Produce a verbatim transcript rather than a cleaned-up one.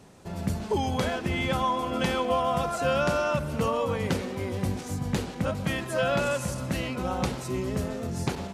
Where the only water flowing is the bitter sting of tears.